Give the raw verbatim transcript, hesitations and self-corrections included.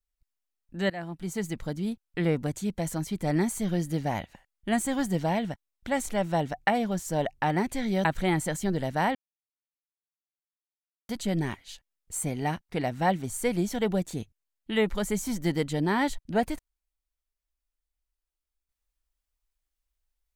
De la remplisseuse de produit, le boîtier passe ensuite à l'inséreuse de valve. L'inséreuse de valve place la valve aérosol à l'intérieur après insertion de la valve de déjeunage. C'est là que la valve est scellée sur le boîtier. Le processus de déjeunage doit être